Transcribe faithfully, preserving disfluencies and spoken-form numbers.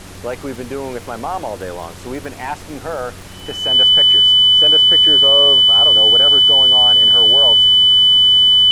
like we've been doing with my mom all day long. So we've been asking her to send us pictures. Send us pictures of, I don't know, whatever's going on in her world.